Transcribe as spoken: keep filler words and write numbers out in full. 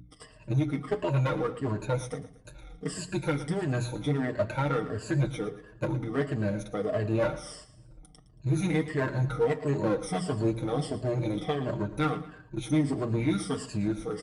and you could cripple the network you were testing. This is because doing this will generate a pattern or signature that would be recognized by the I D S. Using A P I incorrectly or excessively can also bring an entire network down, which means it would be useless to you for